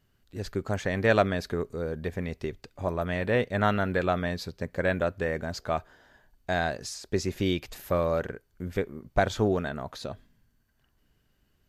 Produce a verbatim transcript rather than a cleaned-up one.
jag skulle kanske, en del av mig skulle uh, definitivt hålla med dig. En annan del av mig så tänker ändå att det är ganska uh, specifikt för v- personen också.